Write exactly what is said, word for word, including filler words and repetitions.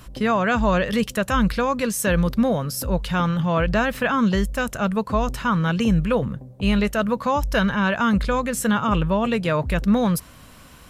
Chiara har riktat anklagelser mot Måns och han har därför anlitat advokat Hanna Lindblom. Enligt advokaten är anklagelserna allvarliga och att Måns